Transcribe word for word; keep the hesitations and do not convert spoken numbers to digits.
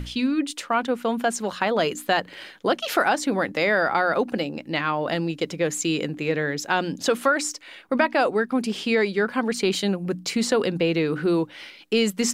huge Toronto Film Festival highlights that, lucky for us who weren't there, are opening now and we get to go see in theaters. Um, so first, Rebecca, we're going to hear your conversation with Thuso Mbedu, who is this